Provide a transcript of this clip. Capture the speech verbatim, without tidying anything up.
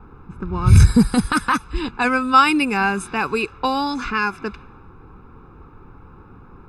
is the one. And reminding us that we all have the